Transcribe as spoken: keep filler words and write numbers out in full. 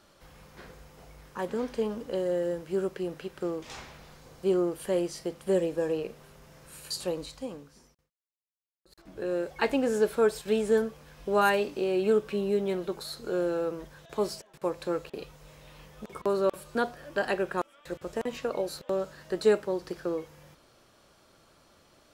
I don't think uh, European people will face with very, very strange things. Uh, I think this is the first reason why uh, European Union looks um, positive for Turkey, because of not the agricultural potential, also the geopolitical